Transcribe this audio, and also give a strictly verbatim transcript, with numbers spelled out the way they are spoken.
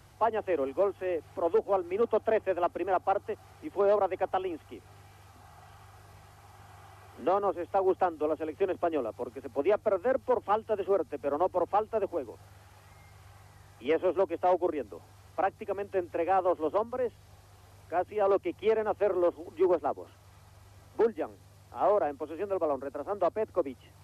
España cero. El gol se produjo al minuto trece de la primera parte y fue obra de Katalinski. No nos está gustando la selección española porque se podía perder por falta de suerte, pero no por falta de juego. Y eso es lo que está ocurriendo. Prácticamente entregados los hombres casi a lo que quieren hacer los yugoslavos. Buljan ahora en posesión del balón, retrasando a Petković.